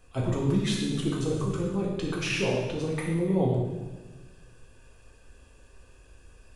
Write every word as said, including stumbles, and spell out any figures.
I put on these things because I thought I might take a shot as I came along.